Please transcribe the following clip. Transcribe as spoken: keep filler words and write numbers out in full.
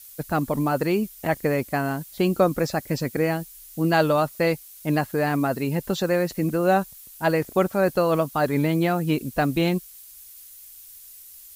están por Madrid, ya que de cada cinco empresas que se crean, una lo hace en la ciudad de Madrid. Esto se debe sin duda al esfuerzo de todos los madrileños y también